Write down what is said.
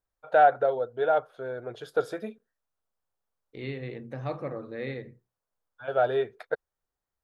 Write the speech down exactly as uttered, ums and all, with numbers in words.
بتاعك دوت بيلعب في مانشستر سيتي؟ ايه انت هاكر ولا ايه؟ عيب عليك.